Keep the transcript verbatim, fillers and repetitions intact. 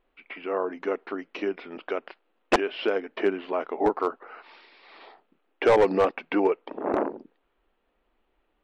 she's already got three kids and's got this sag of titties like a hooker. Tell him not to do it.